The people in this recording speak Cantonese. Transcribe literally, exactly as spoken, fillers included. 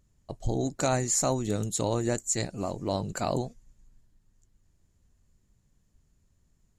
阿普街收養左一隻流浪狗